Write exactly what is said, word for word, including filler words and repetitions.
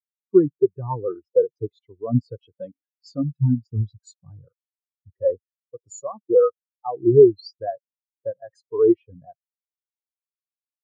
freight the dollars that it takes to run such a thing, sometimes those expire, okay? But the software outlives that, that expiration at